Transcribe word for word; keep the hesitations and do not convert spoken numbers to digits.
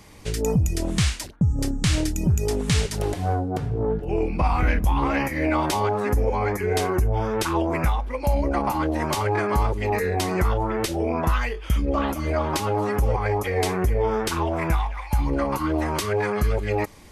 Umare paina mati kuaye, awina promoda mati mane mafide ya. Umare paina mati kuaye, awina promoda mati mane mafide.